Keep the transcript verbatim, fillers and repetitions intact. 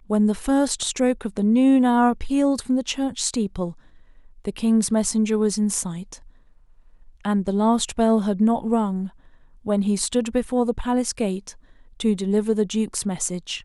When the first stroke of the noon hour pealed from the church steeple, the king's messenger was in sight, and the last bell had not rung when he stood before the palace gate to deliver the duke's message.